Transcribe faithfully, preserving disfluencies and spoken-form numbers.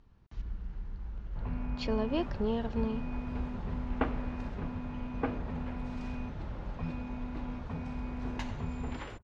Человек нервный.